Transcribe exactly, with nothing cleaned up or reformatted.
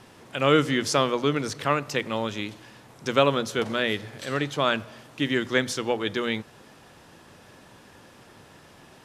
an overview of some of Illumina's current technology developments we've made and really try and give you a glimpse of what we're doing.